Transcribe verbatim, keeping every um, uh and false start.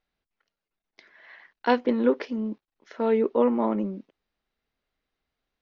I've been looking for you all morning.